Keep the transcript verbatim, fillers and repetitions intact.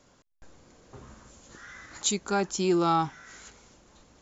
чикатило